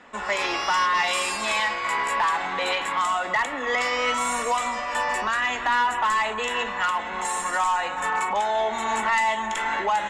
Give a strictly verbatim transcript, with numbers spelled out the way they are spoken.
Thì phải nghe tạm biệt hồi đánh liên quân, mai ta phải đi học rồi buông than quên.